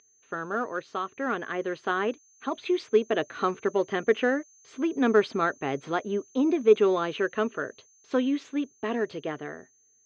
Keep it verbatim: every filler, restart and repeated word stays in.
Firmer or softer on either side helps you sleep at a comfortable temperature. Sleep Number smart beds let you individualize your comfort, so you sleep better together.